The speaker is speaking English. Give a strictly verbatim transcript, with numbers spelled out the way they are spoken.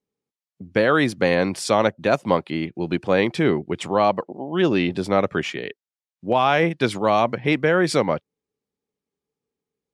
Barry's band, Sonic Death Monkey, will be playing too, which Rob really does not appreciate. Why does Rob hate Barry so much?